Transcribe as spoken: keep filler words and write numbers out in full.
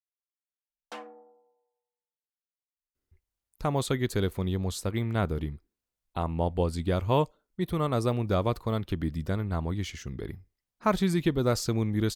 تماس‌های تلفنی مستقیم نداریم، اما بازیگرها میتونن ازمون دعوت کنن که به دیدن نمایششون بریم. هر چیزی که به دستمون میرسه